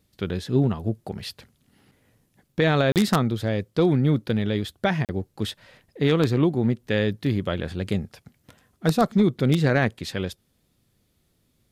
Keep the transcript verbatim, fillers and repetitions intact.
õuna kukkumist. Peale lisanduse, et õun Newtonile just pähe kukkus, ei ole see lugu mitte tühipaljas legend. Isaac Newton ise rääkis sellest